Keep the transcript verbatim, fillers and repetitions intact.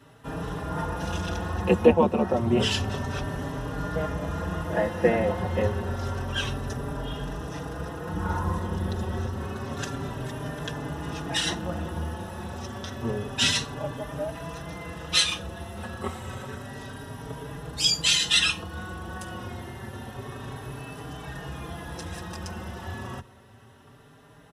Este es otro también. Este es